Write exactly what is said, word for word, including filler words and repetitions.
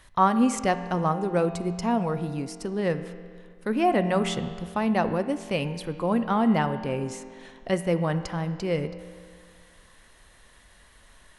On he stepped along the road to the town where he used to live, for he had a notion to find out whether things were going on nowadays as they one time did.